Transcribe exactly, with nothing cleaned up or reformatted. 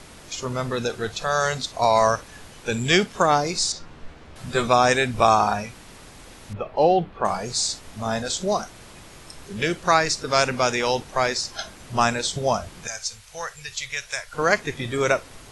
Just remember that returns are the new price divided by the old price minus one. The new price divided by the old price minus one. That's important that you get that correct. If you do it up